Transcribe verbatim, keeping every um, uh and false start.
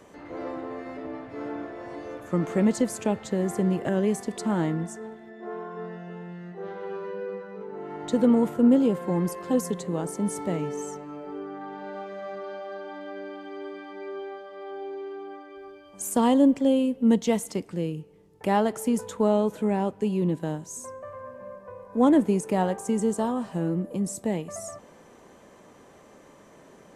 From primitive structures in the earliest of times to the more familiar forms closer to us in space. Silently, majestically, galaxies twirl throughout the universe. One of these galaxies is our home in space.